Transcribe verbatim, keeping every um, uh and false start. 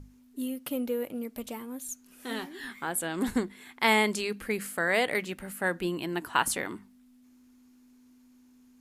You can do it in your pajamas. Awesome. And do you prefer it, or do you prefer being in the classroom?